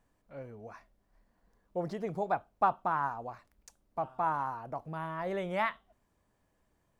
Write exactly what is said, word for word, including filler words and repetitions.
เออว่ะผมคิดถึงพวกแบบป่าป่าว่ะป่าป่าดอกไม้อะไรเงี้ย